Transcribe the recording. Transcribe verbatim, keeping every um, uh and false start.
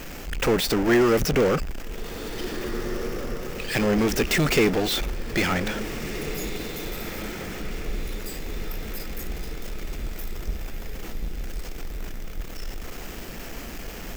towards the rear of the door and remove the two cables behind.